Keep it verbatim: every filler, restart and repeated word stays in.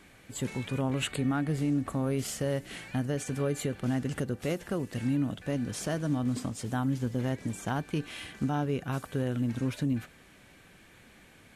Kulturološki magazin koji se na dvesta dvojici od ponedeljka do petka u terminu od pet do sedam, odnosno od sedamnaest do devetnaest sati, bavi aktuelnim društvenim